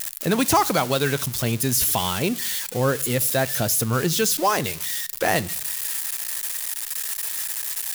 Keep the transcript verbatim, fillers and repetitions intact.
And then we talk about whether the complaint is fine or if that customer is just whining. Ben,